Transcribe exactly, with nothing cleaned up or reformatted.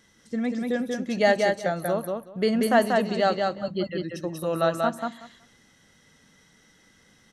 Bitirmek istiyorum çünkü gerçekten zor. Benim sadece bir aklıma gelirdi çok zorlarsam.